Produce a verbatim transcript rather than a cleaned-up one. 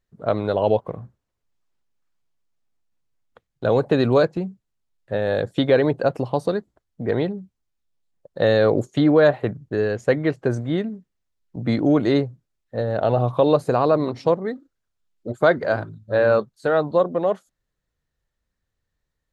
يبقى من العباقرة. لو انت دلوقتي آه، في جريمة قتل حصلت، جميل، آه، وفي واحد آه، سجل تسجيل بيقول ايه، آه، انا هخلص العالم من شري، وفجأة آه، سمعت ضرب نار